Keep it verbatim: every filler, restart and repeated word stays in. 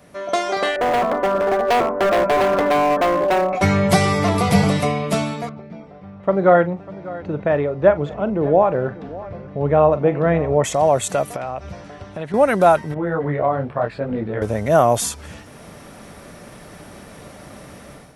From the garden to the patio, that was underwater. When we got all that big rain, it washed all our stuff out. And if you're wondering about where we are in proximity to everything else,